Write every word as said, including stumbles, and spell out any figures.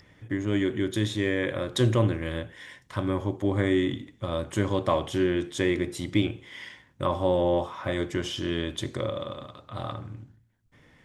比如说有有这些呃症状的人，他们会不会呃最后导致这一个疾病？然后还有就是这个呃